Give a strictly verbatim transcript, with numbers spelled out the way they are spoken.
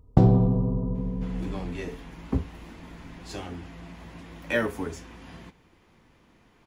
we gonna get some Air Force.